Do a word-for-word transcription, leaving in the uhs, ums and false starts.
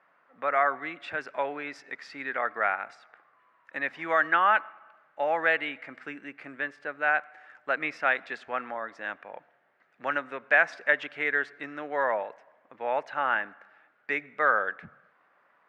but our reach has always exceeded our grasp. And if you are not already completely convinced of that, let me cite just one more example. One of the best educators in the world of all time, Big Bird,